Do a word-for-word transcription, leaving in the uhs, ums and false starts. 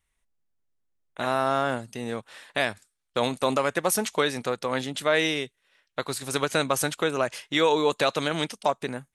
Ah, entendeu. É, então, então ainda vai ter bastante coisa. Então, então a gente vai, vai conseguir fazer bastante, bastante coisa lá. E o, o hotel também é muito top, né?